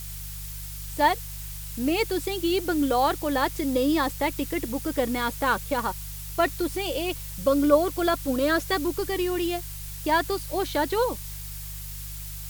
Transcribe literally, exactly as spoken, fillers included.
Sir! में तुसें गी बैंगलोर कोला चेन्नई आस्तै टिकट बुक करने आस्तै आखेआ हा पर तुसें एह् बैंगलोर कोला पुणे आस्तै बुक करी ओड़ी ऐ। क्या तुस होशा च ओ?